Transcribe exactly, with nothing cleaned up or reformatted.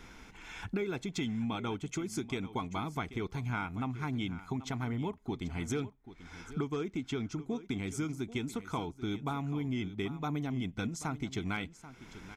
Đây là chương trình mở đầu cho chuỗi sự kiện quảng bá vải thiều Thanh Hà năm hai nghìn không trăm hai mươi mốt của tỉnh Hải Dương. Đối với thị trường Trung Quốc, tỉnh Hải Dương dự kiến xuất khẩu từ ba mươi nghìn đến ba mươi lăm nghìn tấn sang thị trường này.